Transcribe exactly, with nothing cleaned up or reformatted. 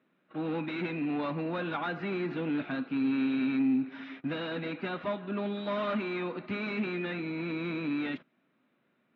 بهم وهو العزيز الحكيم ذلك فضل الله يؤتيه من يشاء